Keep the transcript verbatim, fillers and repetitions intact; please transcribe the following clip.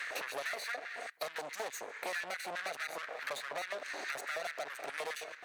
En Florencia, el veintiocho, que era el máximo más bajo reservado hasta ahora para los primeros